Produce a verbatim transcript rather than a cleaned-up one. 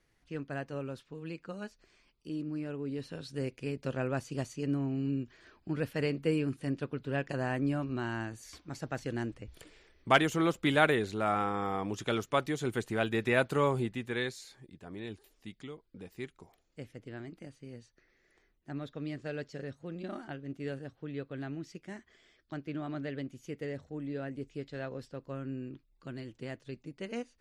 Para todos los públicos y muy orgullosos de que Torralba siga siendo un, un referente y un centro cultural cada año más, más apasionante. Varios son los pilares, la música en los patios, el festival de teatro y títeres y también el ciclo de circo. Efectivamente, así es. Damos comienzo el ocho de junio al veintidós de julio con la música, continuamos del veintisiete de julio al dieciocho de agosto con, con el teatro y títeres